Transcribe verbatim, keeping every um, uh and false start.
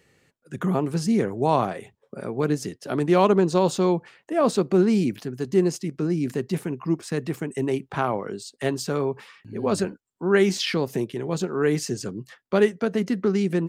The Grand Vizier, why? Uh, what is it? I mean, the Ottomans also, they also believed, the dynasty believed that different groups had different innate powers. And so it Mm. wasn't racial thinking, it wasn't racism, but it, but they did believe in